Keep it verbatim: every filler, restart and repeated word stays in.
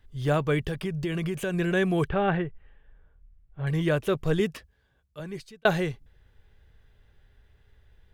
या बैठकीत देणगीचा निर्णय मोठा आहे आणि याचं फलित अनिश्चित आहे.